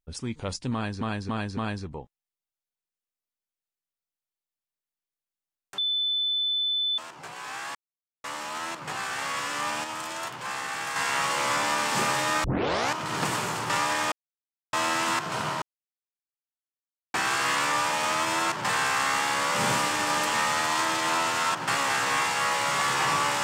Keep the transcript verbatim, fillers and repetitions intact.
seamlessly customizable.